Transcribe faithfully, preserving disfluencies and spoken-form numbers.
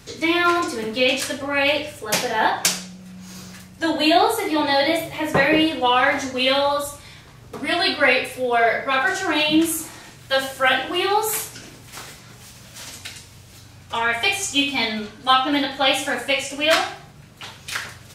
down to engage the brake, flip it up. The wheels, if you'll notice, has very large wheels, really great for rougher terrains. The front wheels are fixed. You can lock them into place for a fixed wheel.